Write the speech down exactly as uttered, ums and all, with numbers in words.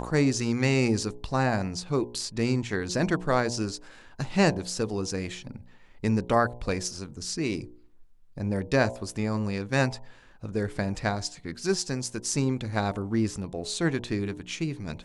crazy maze of plans, hopes, dangers, enterprises ahead of civilization in the dark places of the sea, and their death was the only event of their fantastic existence that seemed to have a reasonable certitude of achievement.